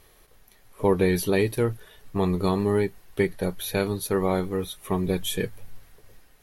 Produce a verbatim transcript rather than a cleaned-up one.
Four days later, "Montgomery" picked up seven survivors from that ship.